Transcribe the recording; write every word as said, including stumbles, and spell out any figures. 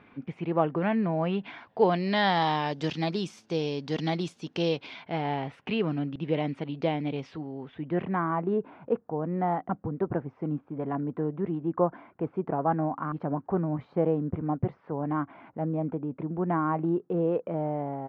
che si rivolgono a noi con eh, giornaliste, giornalisti che eh, scrivono di, di violenza di genere su, sui giornali e con eh, appunto professionisti dell'ambito giuridico che si trovano a, diciamo, a conoscere in prima persona l'ambiente dei tribunali e eh,